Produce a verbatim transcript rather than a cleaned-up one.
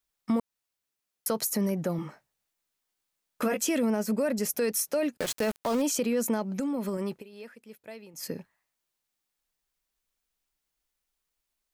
Мой собственный дом. Квартиры у нас в городе стоят столько, что я вполне серьезно обдумывала, не переехать ли в провинцию.